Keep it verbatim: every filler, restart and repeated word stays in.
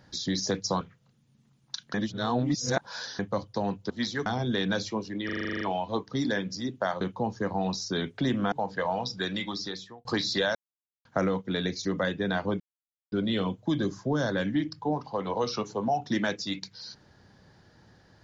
sur sept cents. Une mission importante visuelle. Les Nations Unies ont repris lundi par une conférence climat, conférence de négociations cruciales, alors que l'élection Biden a redonné un coup de fouet à la lutte contre le réchauffement climatique.